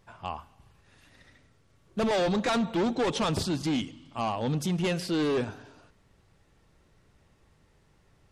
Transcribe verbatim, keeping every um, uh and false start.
啊。那么我们刚读过创世纪啊，我们今天是